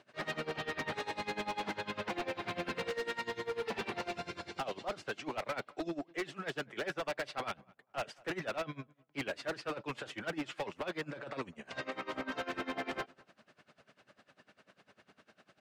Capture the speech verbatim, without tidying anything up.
El Barça Juga RAC u és una gentilesa de CaixaBank, Estrella Damm i la xarxa de concessionaris Volkswagen de Catalunya.